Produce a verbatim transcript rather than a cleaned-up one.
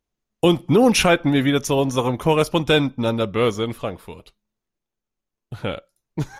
Und nun schalten wir wieder zu unserem Korrespondenten an der Börse in Frankfurt.